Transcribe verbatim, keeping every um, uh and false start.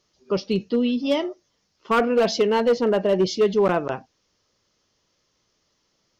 constituïen fonts relacionades amb la tradició jueva.